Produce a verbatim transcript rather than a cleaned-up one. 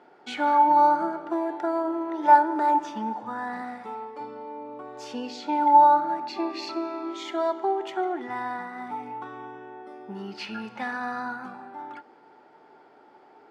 说我不懂浪漫情怀，其实我只是说不出来，你知道